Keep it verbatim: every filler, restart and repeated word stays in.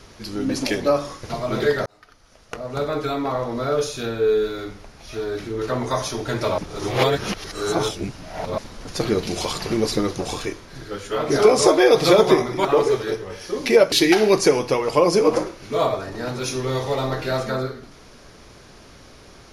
אבל רגע, אבל לא הבנתי למה הרב אומר שכאילו בכלל מוכח שהוא כן תלך. צריך להיות מוכח, תמיד מסכים להיות מוכחים. יותר סביר, אתה שאלתי. כי שאם הוא רוצה אותה, הוא יכול להחזיר אותה. לא, אבל העניין זה שהוא לא יכול, למה כי אז כזה...